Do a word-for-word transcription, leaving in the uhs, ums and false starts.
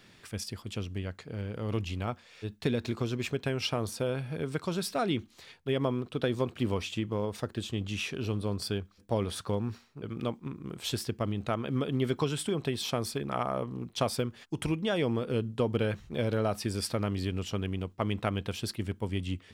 kwestie chociażby jak rodzina. Tyle tylko, żebyśmy tę szansę wykorzystali. No ja mam tutaj wątpliwości, bo faktycznie dziś rządzący Polską, no wszyscy pamiętamy, nie wykorzystują tej szansy, a czasem utrudniają dobre relacje ze Stanami Zjednoczonymi. No pamiętamy te wszystkie wypowiedzi